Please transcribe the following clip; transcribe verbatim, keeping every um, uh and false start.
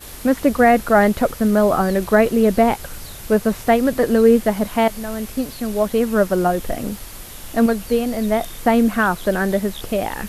Mister Gradgrind took the mill owner greatly aback with the statement that Louisa had had no intention whatever of eloping, and was then in that same house and under his care.